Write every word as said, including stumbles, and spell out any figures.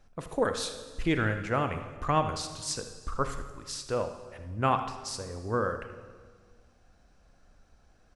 Of course, Peter and Johnny promised to sit perfectly still and not say a word.